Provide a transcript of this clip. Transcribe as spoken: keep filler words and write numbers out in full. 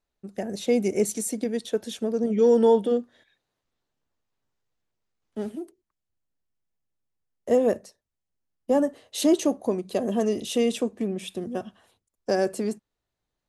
Yani şey değil, eskisi gibi çatışmaların yoğun olduğu. Hı hı. Evet. Yani şey çok komik yani, hani şeye çok gülmüştüm ya.